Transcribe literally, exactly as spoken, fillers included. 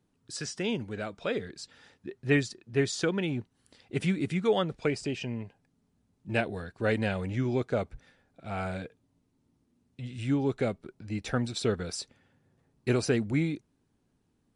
sustain without players. There's there's so many. If you if you go on the PlayStation Network right now and you look up, uh, you look up the terms of service, it'll say we